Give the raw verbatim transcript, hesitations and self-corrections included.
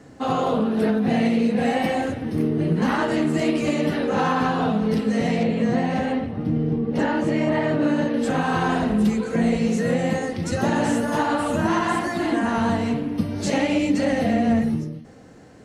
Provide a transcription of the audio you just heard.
Older baby, and I've been thinking about you lately. Does it ever drive you crazy? Just how fast the night changes.